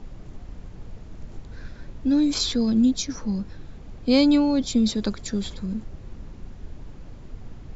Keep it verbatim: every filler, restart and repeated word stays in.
Ну и все, ничего. Я не очень все так чувствую.